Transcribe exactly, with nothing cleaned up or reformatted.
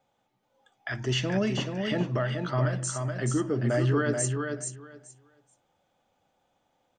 Additionally, Hindmarch comets, a group of Majorids,